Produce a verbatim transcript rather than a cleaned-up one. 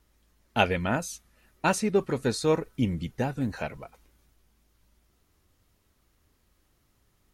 Además, ha sido profesor invitado en Harvard.